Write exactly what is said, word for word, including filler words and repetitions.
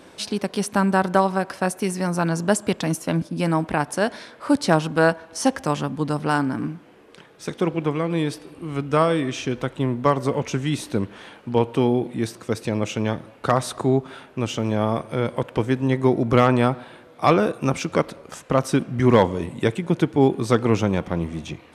Jeśli takie standardowe kwestie związane z bezpieczeństwem, higieną pracy, chociażby w sektorze budowlanym? Sektor budowlany jest, wydaje się, takim bardzo oczywistym, bo tu jest kwestia noszenia kasku, noszenia odpowiedniego ubrania, ale na przykład w pracy biurowej, jakiego typu zagrożenia Pani widzi?